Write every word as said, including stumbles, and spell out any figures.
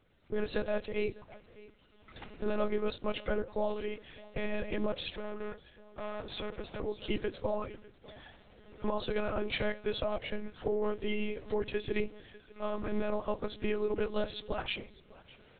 we're going to set that to eight. And that'll give us much better quality and a much stronger uh, surface that will keep its volume. I'm also going to uncheck this option for the vorticity, um, and that'll help us be a little bit less splashy.